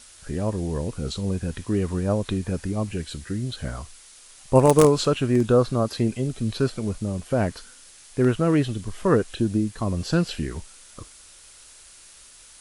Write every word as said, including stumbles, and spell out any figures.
The outer world has only that degree of reality that the objects of dreams have. But although such a view does not seem inconsistent with known facts, there is no reason to prefer it to the common sense view.